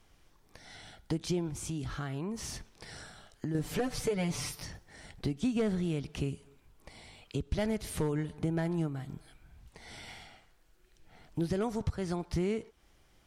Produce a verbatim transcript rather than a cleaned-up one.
de James C. Hines, Le fleuve céleste de Guy Gavrielke et Planetfall d'Emma Newman. Nous allons vous présenter